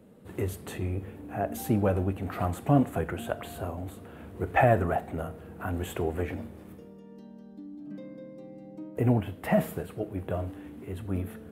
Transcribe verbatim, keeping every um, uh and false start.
is to uh, see whether we can transplant photoreceptor cells, repair the retina and restore vision. In order to test this, what we've done is we've